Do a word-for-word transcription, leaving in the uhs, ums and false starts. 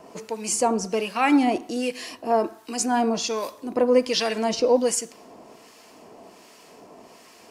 по місцям зберігання. І ми знаємо, що, на превеликий жаль, в нашій області